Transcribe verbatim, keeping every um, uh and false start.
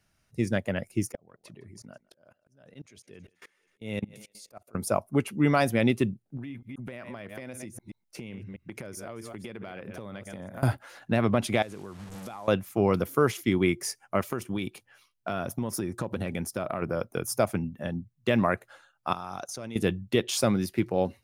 He's not gonna. He's got work to do. He's not. Uh, he's not interested in stuff for himself. Which reminds me, I need to revamp my fantasy team because I always forget about it until the next game. Uh, and I have a bunch of guys that were valid for the first few weeks or first week. Uh, mostly the Copenhagen stuff or the the stuff in, in Denmark. Uh, so I need to ditch some of these people